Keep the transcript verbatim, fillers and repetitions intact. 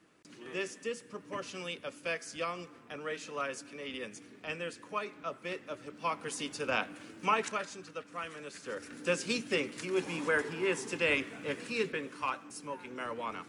This disproportionately affects young and racialized Canadians, and there's quite a bit of hypocrisy to that. My question to the Prime Minister, does he think he would be where he is today if he had been caught smoking marijuana?